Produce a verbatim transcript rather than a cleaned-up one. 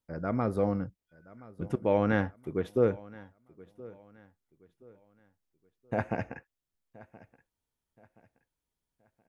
É da Amazon, né? Muito bom, né? Tu gostou?